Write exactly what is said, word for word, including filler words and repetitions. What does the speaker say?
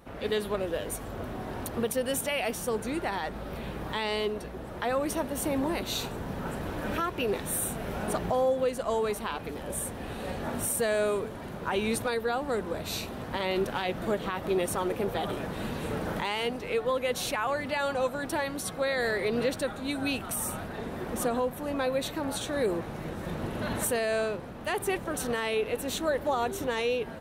it is what it is. But to this day, I still do that. And I always have the same wish. Happiness. It's always, always happiness. So I used my railroad wish and I put happiness on the confetti. And it will get showered down over Times Square in just a few weeks. So hopefully my wish comes true. So that's it for tonight. It's a short vlog tonight.